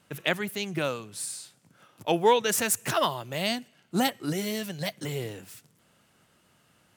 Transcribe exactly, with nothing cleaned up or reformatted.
if everything goes. A world that says, come on, man, let live and let live.